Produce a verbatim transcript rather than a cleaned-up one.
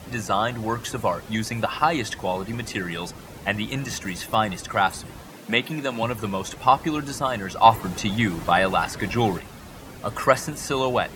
designed works of art using the highest quality materials and the industry's finest craftsmen, making them one of the most popular designers offered to you by Alaska Jewelry. A crescent silhouette